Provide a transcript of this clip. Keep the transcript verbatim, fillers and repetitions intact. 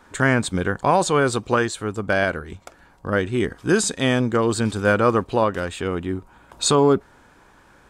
transmitter also has a place for the battery right here. This end goes into that other plug I showed you, so it